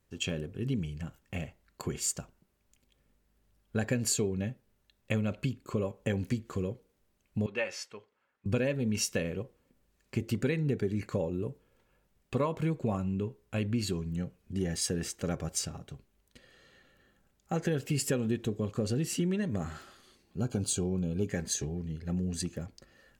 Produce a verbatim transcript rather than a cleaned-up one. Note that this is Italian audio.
celebre di Mina è questa. La canzone è, una piccolo, è un piccolo, modesto, breve mistero che ti prende per il collo proprio quando hai bisogno di essere strapazzato. Altri artisti hanno detto qualcosa di simile, ma la canzone, le canzoni, la musica